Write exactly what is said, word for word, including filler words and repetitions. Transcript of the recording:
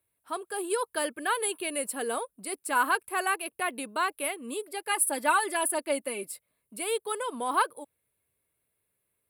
हम कहियो कल्पना नहि कयने छलहुँ जे चाहक थैलाक एकटा डिब्बाकेँ नीक जकाँ सजाओल जा सकैत अछि जे ई कोनो महग उप